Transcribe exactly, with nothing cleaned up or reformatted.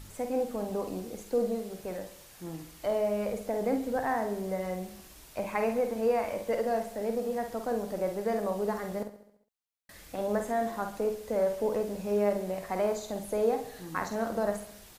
سكني فندقي استوديوز وكده. آه استخدمت بقى الحاجات اللي هي تقدر استغل بيها الطاقه المتجدده اللي موجوده عندنا. يعني مثلا حطيت فوق اللي هي الخلايا الشمسيه عشان اقدر